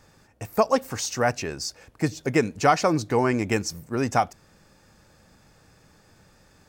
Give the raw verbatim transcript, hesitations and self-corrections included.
It felt like for stretches, because again, Josh Allen's going against really top